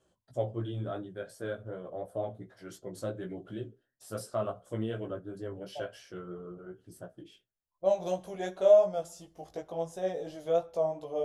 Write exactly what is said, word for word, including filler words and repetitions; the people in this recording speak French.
trampoline, anniversaire, euh, enfant, quelque chose comme ça, des mots-clés. Ça sera la première ou la deuxième recherche euh, qui s'affiche. Donc, dans tous les cas, merci pour tes conseils et je vais attendre